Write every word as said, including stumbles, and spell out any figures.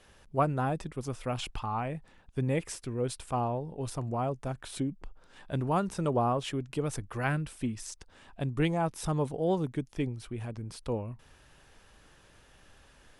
One night it was a thrush pie, the next a roast fowl or some wild duck soup, and once in a while she would give us a grand feast, and bring out some of all the good things we had in store.